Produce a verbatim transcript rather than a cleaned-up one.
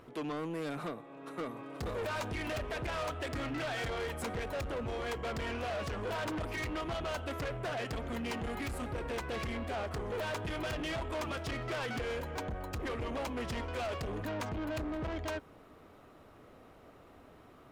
止まんねや呆れた顔ってくんない追いつけたと思えばミラージュあの日のままって絶対特に脱ぎ捨ててた品格あっという間に横間違いで夜も短く